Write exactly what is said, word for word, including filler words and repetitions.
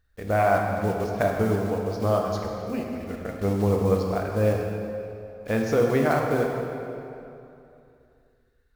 That what was taboo and what was not is completely different than what it was back then. And so we have to